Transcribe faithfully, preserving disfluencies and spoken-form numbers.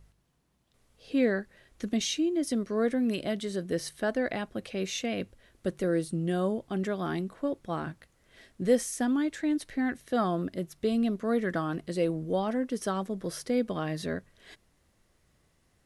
Here, the machine is embroidering the edges of this feather applique shape, but there is no underlying quilt block. This semi-transparent film it's being embroidered on is a water-dissolvable stabilizer,